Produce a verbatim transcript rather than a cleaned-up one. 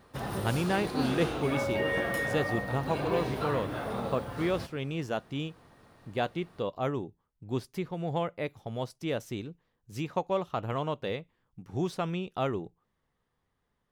ভানিনাই উল্লেখ কৰিছিল যে যোদ্ধাসকলৰ ভিতৰত ক্ষত্ৰিয় শ্ৰেণী, জাতি, জ্ঞাতিত্ব আৰু গোষ্ঠীসমূহৰ এক সমষ্টি আছিল যিসকল সাধাৰণতে ভূ-স্বামী আৰু